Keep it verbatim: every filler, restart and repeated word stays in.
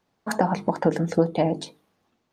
холбох төлөвлөгөөтэй аж.